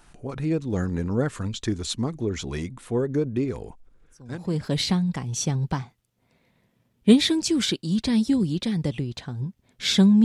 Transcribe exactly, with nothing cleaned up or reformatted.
what he had learned in reference to the Smugglers League for a good deal. 总会和伤感相伴。人生就是一站又一站的旅程，生命